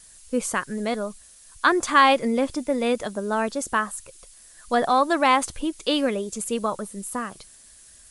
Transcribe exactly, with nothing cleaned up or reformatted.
who sat in the middle, untied and lifted the lid of the largest basket, while all the rest peeped eagerly to see what was inside.